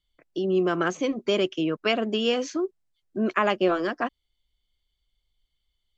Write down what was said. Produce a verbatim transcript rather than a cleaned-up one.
y mi mamá se entere que yo perdí eso, mm, a la que van a casar